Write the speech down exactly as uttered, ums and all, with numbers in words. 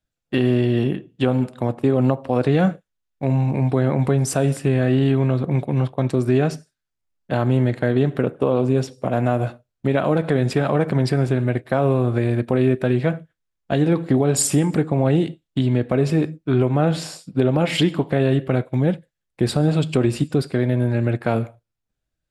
Y yo, como te digo, no podría. Un, un buen, un buen saice ahí unos, un- unos cuantos días, a mí me cae bien, pero todos los días para nada. Mira, ahora que menciona, ahora que mencionas el mercado de, de por ahí de Tarija, hay algo que igual siempre como ahí y me parece lo más, de lo más rico que hay ahí para comer, que son esos choricitos que vienen en el mercado.